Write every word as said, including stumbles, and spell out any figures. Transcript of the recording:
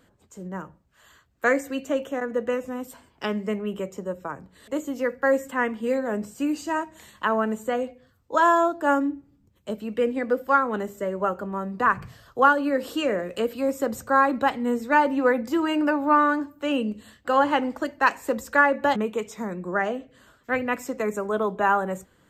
to know. First, we take care of the business, and then we get to the fun. If this is your first time here on Susha, I want to say welcome. If you've been here before, I want to say welcome on back. While you're here, if your subscribe button is red, you are doing the wrong thing. Go ahead and click that subscribe button. Make it turn gray. Right next to it, there's a little bell, and it's